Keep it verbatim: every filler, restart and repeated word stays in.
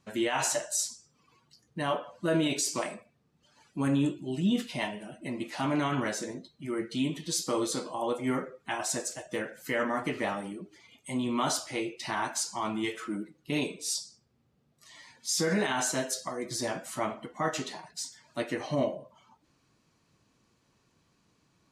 the assets. Now, let me explain. When you leave Canada and become a non-resident, you are deemed to dispose of all of your assets at their fair market value, and you must pay tax on the accrued gains. Certain assets are exempt from departure tax, like your home